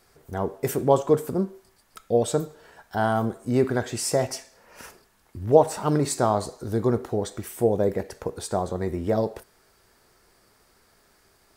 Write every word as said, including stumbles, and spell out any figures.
Now, if it was good for them, awesome. Um, you can actually set what, how many stars they're going to post before they get to put the stars on either Yelp